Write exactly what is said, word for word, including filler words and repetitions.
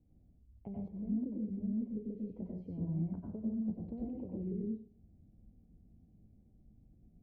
È studente di sintesi di recitazione a Formato Attori Hollywood.